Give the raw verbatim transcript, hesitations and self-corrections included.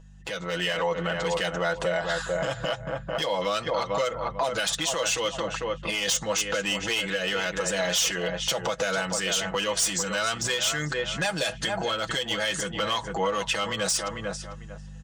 kedveli a Rodman-t, vagy kedvelte. Jól van, Jól akkor van, Andrást kisorsoltuk, és most pedig végre jöhet az első csapatelemzésünk, vagy off-season elemzésünk. Nem lettünk volna könnyű helyzetben akkor, hogyha a Minnesota